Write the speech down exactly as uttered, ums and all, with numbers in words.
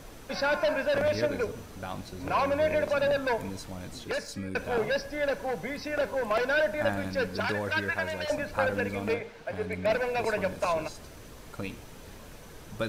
శాతం రిజర్వేషన్లు నామినేటెడ్ పదవుల్లో ఎస్సీలకు ఎస్టీలకు బీసీలకు మైనారిటీలకు ఇచ్చే చారిత్రాత్మక నిర్ణయం తీసుకోవడం జరిగింది అని చెప్పి గర్వంగా కూడా చెప్తా ఉన్నా.